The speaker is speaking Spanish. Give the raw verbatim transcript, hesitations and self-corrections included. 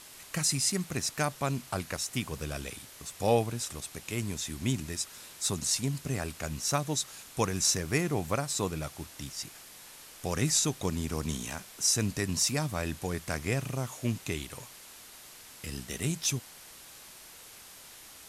casi siempre escapan al castigo de la ley. Los pobres, los pequeños y humildes son siempre alcanzados por el severo brazo de la justicia. Por eso, con ironía, sentenciaba el poeta Guerra Junqueiro: el derecho